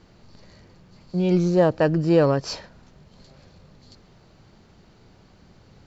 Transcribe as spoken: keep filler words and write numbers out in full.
Нельзя так делать.